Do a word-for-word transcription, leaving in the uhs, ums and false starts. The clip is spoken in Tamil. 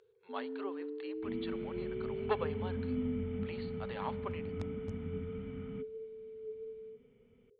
மைக்ரோவேவ் தீப்பிடிச்சிருமோன்னு எனக்கு ரொம்ப பயமா இருக்கு. ப்ளீஸ் அதை ஆஃப் பண்ணிடு.